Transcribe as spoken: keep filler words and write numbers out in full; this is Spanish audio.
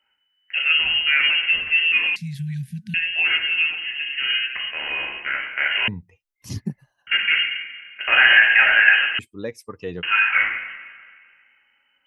Sí, subió foto. Lex, porque yo...